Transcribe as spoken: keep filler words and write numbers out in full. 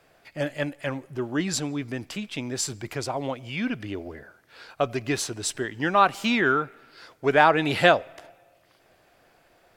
And, and, and the reason we've been teaching this is because I want you to be aware of the gifts of the Spirit. You're not here without any help.